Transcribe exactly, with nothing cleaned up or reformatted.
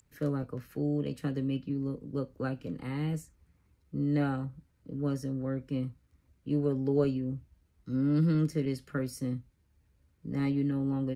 feel like a fool. They tried to make you look, look like an ass. No, it wasn't working. You were loyal mm-hmm, to this person. Now you're no longer